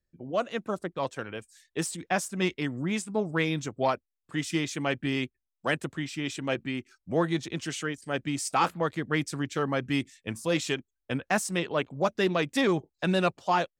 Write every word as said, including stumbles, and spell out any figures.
One imperfect alternative is to estimate a reasonable range of what appreciation might be, rent appreciation might be, mortgage interest rates might be, stock market rates of return might be, inflation, and estimate like what they might do, and then apply